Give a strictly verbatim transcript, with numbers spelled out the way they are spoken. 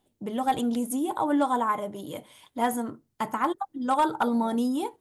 باللغة الإنجليزية أو اللغة العربية. لازم أتعلم اللغة الألمانية